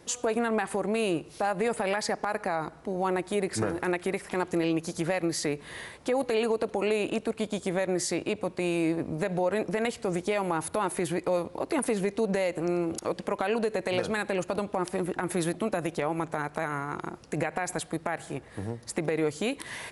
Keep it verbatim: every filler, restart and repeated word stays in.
που έγιναν με αφορμή τα δύο θαλάσσια πάρκα που ανακήρυξαν, ναι. ανακηρύχθηκαν από την ελληνική κυβέρνηση και ούτε λίγο ούτε πολύ η τουρκική κυβέρνηση είπε ότι δεν, μπορεί, δεν έχει το δικαίωμα αυτό, αμφισβη, ότι αμφισβητούνται, ότι προκαλούνται τελεσμένα ναι. τέλος πάντων που αμφισβητούν τα δικαιώματα, τα, την κατάσταση που υπάρχει mm-hmm. στην περιοχή.